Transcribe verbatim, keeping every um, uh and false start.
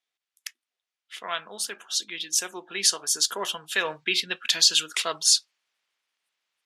Frohman also prosecuted several police officers caught on film beating the protesters with clubs.